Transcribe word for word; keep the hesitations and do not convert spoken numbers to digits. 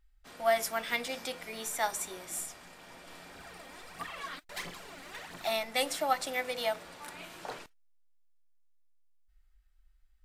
was one hundred degrees Celsius. And thanks for watching our video.